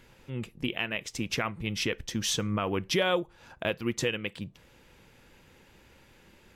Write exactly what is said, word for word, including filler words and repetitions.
the N X T Championship to Samoa Joe at the return of Mickey